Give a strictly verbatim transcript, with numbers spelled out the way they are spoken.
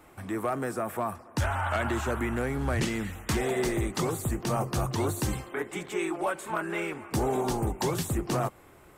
devant mes enfants. And they shall be knowing my name. Yeah, Kosi Papa, Kosi. But D J, what's my name? Oh, Kosi Papa.